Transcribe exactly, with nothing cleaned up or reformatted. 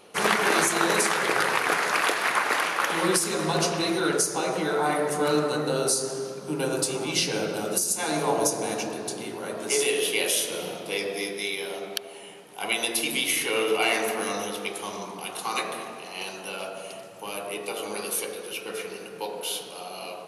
You're going to see a much bigger and spikier Iron Throne than those who know the T V show know. This is how you always imagined it to be, right? This it is, yes. Uh, they, the, the, uh, I mean, the T V show Iron Throne has become iconic, and uh, but it doesn't really fit the description in the books. Uh,